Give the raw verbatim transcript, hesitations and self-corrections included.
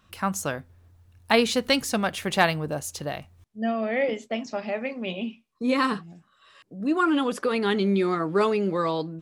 Counselor, Aisha, thanks so much for chatting with us today. No worries. Thanks for having me. Yeah. We want to know what's going on in your rowing world.